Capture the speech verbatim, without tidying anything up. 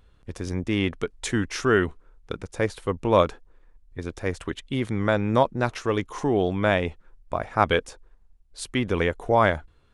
It is indeed but too true that the taste for blood is a taste which even men not naturally cruel may, by habit, speedily acquire.